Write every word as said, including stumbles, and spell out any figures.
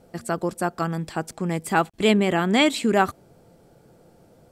Ստեղծագործական ընթացք ունեցավ, պրեմիերաներ, հյուրախ